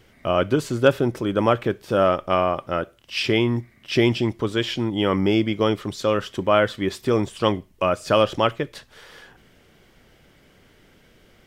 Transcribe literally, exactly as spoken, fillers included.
Uh, this is definitely the market uh, uh, uh, change, changing position, you know, maybe going from sellers to buyers. We are still in strong uh, sellers market.